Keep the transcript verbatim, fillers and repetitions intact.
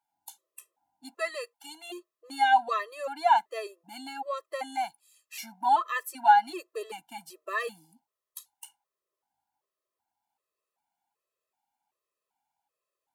Ìpele kìíní ni a wà ní orí àtẹ ìgbéléwọ́ tẹ́lẹ̀, ṣùgbọ́n a ti wà ní ìpele kejì báyìí.